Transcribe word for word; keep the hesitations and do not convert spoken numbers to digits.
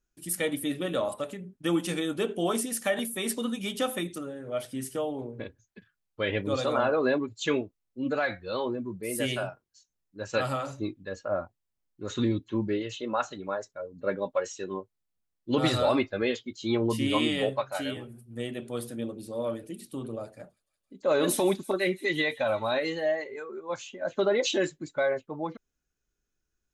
que Skyrim fez melhor. Só que The Witcher veio depois e Skyrim fez quando ninguém tinha feito, né? Eu acho que esse que é o, Foi que é o revolucionário. Eu legal. lembro que tinha um, um dragão, eu lembro bem Sim. dessa, dessa, Aham. assim, dessa, negócio do YouTube aí. Achei massa demais, cara. O dragão aparecendo. Lobisomem Aham. também, acho que tinha um lobisomem bom pra Tinha, tinha. caramba. Veio depois também lobisomem, tem de tudo lá, cara. Então, eu não sou muito Mas fã de R P G, cara, mas é, eu, eu achei, acho que eu daria chance pro Skyrim, acho que eu vou